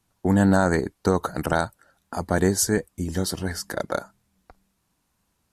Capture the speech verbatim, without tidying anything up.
Una nave Tok'ra aparece y los rescata.